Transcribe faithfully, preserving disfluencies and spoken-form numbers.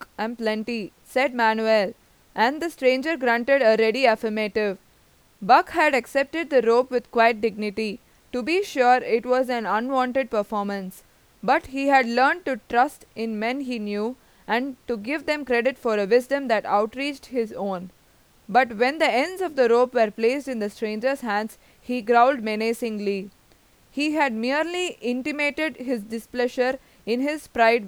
"I'm plenty," said Manuel, and the stranger grunted a ready affirmative. Buck had accepted the rope with quiet dignity. To be sure, it was an unwanted performance, but he had learned to trust in men he knew, and to give them credit for a wisdom that outreached his own. But when the ends of the rope were placed in the stranger's hands, he growled menacingly. He had merely intimated his displeasure in his pride